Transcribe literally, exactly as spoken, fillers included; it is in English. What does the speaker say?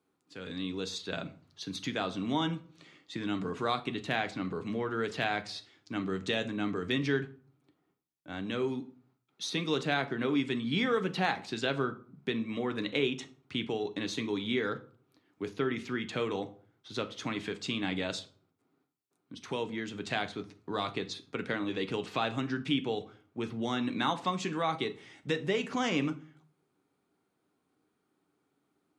So then you list uh, since two thousand one, see the number of rocket attacks, number of mortar attacks, number of dead, the number of injured. Uh, no single attack or no even year of attacks has ever been more than eight people in a single year, with thirty-three total. So it's up to twenty fifteen, I guess. There's twelve years of attacks with rockets, but apparently they killed five hundred people with one malfunctioned rocket that they claim